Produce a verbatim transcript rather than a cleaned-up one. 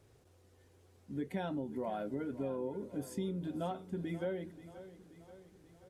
The camel-driver, though, seemed not to be very